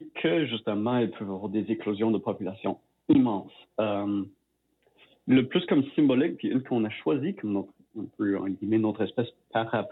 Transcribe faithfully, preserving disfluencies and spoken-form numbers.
que, justement, elles peuvent avoir des éclosions de population immenses. Euh, le plus comme symbolique, puis une qu'on a choisi comme notre, un peu, en guillemets, notre espèce par